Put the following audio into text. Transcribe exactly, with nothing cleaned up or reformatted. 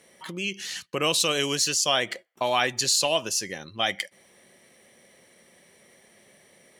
me, but also it was just like, oh, I just saw this again. Like,